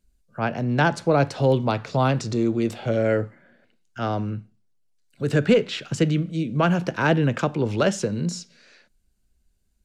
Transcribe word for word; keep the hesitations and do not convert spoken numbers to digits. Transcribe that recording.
right? And that's what I told my client to do with her, um, with her pitch. I said, you, you might have to add in a couple of lessons